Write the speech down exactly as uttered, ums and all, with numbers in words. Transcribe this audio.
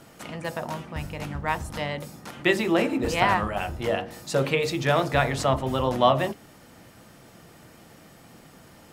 Ends up at one point getting arrested. Busy lady this yeah. time around, yeah. So Casey Jones, got yourself a little lovin'.